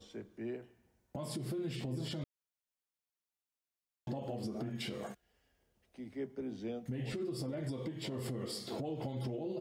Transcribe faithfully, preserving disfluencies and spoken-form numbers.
C P. Once you finish, position top of the picture. Que representa. Make sure to select the picture first. Hold Control